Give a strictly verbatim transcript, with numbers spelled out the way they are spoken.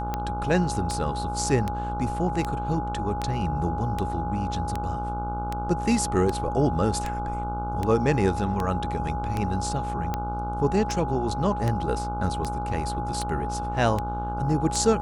to cleanse themselves of sin before they could hope to attain the wonderful regions above. But these spirits were almost happy, although many of them were undergoing pain and suffering, for their trouble was not endless, as was the case with the spirits of hell, and they would certainly